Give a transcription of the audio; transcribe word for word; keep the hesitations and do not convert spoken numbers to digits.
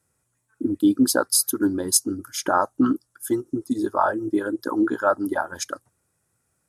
Im Gegensatz zu den meisten Staaten finden diese Wahlen während der ungeraden Jahre statt.